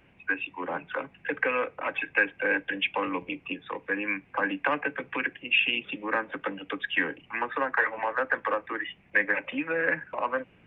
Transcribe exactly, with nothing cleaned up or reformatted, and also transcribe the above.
de siguranță. Cred că acesta este principalul obiectiv, să oferim calitate pe pârtii și siguranță pentru toți schiorii. În măsura în care vom avea temperaturi negative, avem